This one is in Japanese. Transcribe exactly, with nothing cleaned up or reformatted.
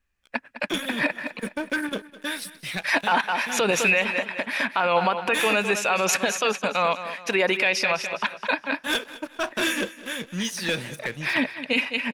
いや、あ、そうですね。あの、全く同じです。あの、そそうそう、あの、ちょっとやり返しました。にじゅうじゃないですか、にじゅう。